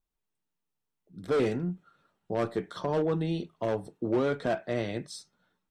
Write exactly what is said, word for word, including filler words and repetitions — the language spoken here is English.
Then, like a colony of worker ants,